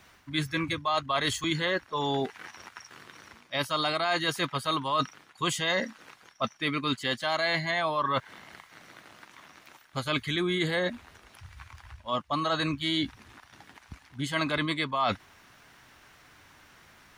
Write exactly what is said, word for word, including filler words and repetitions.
बीस दिन के बाद बारिश हुई है तो ऐसा लग रहा है जैसे फसल बहुत खुश है, पत्ते बिल्कुल चहचहा रहे हैं और फसल खिली हुई है। और पंद्रह दिन की भीषण गर्मी के बाद